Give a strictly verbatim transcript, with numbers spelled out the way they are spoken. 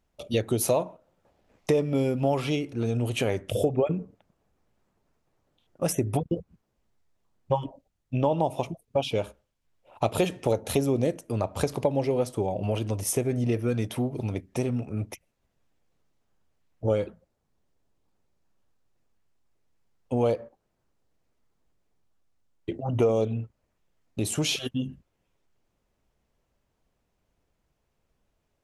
Il y a que ça. T'aimes euh, manger, la nourriture elle est trop bonne. Ouais, c'est bon. Non, non, non, franchement, c'est pas cher. Après, pour être très honnête, on n'a presque pas mangé au restaurant. On mangeait dans des seven-Eleven et tout. On avait tellement. on était- Ouais, ouais. Les udon, les sushis.